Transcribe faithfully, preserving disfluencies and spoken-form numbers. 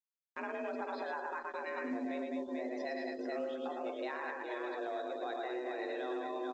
Ahora mismo estamos en la página de Facebook de Chess Rush Oficial, aquí vemos el logotipo de Ten con el logo.